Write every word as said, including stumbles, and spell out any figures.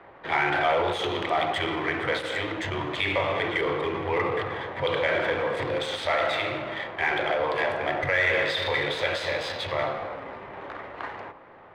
And I also would like to request you to keep up with your good work for the benefit of the society, and I will have my prayers for your success as well.